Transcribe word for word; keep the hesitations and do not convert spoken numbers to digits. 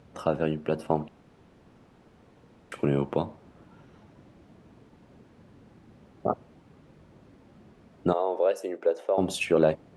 à travers une plateforme. Tu connais ou pas? Non, en vrai, c'est une plateforme sur laquelle